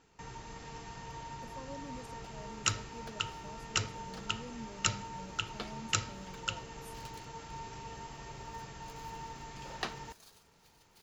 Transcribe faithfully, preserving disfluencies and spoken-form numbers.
The former municipality is located at the crossroads of the Needham Roman and the Trans Am roads.